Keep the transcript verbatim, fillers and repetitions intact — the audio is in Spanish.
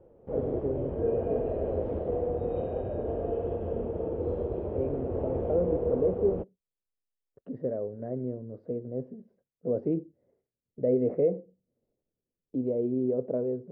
En, cuando estaba en el colegio, que será un año, unos seis meses, o así, de ahí dejé, y de ahí otra vez